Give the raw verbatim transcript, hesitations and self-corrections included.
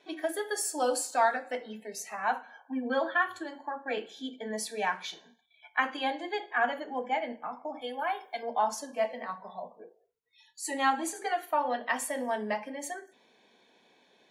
Because of the slow startup that ethers have, we will have to incorporate heat in this reaction. At the end of it, out of it, we'll get an alkyl halide and we'll also get an alcohol group. So now this is going to follow an S N one mechanism.